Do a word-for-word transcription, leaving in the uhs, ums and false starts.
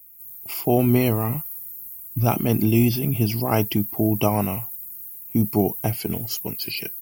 For Mira, that meant losing his ride to Paul Dana, who brought Ethanol sponsorship.